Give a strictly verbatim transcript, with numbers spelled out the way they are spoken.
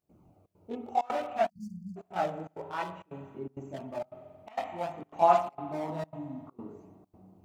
Imported heavy prices were unchanged in December, as was the cost of modern vehicles.